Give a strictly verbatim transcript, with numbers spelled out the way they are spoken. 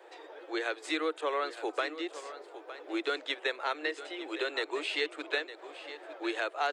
We have zero tolerance for bandits. We don't give them amnesty. We don't negotiate with them. We have